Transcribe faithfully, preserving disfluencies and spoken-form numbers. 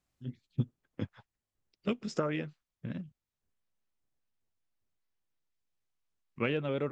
No, pues está bien. ¿Eh? Vayan a ver